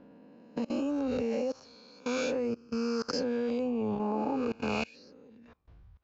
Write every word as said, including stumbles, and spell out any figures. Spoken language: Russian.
Привет, привет,